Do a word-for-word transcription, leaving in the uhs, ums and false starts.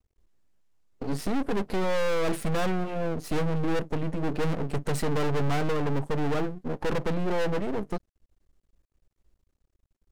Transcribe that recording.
Sí, pero es que al final, si es un líder político que, que está haciendo algo malo, a lo mejor igual no corre peligro de morir, entonces